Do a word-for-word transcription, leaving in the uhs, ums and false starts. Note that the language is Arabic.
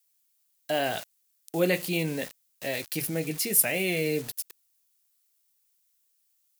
آه ولكن آه كيف ما قلتي صعيب